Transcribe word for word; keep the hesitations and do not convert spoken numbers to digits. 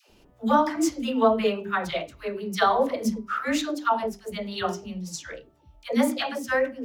Welcome to the Wellbeing Project, where we delve into crucial topics within the yachting industry. In this episode, we